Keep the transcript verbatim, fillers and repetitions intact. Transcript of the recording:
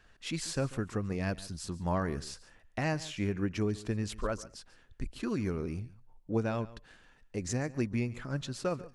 She suffered from the absence of Marius, as she had rejoiced in his presence, peculiarly without exactly being conscious of it.